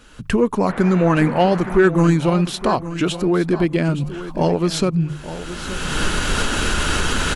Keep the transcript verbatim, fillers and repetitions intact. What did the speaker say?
Two o'clock in the morning, all the queer goings-on stopped just the way they began. All of a sudden...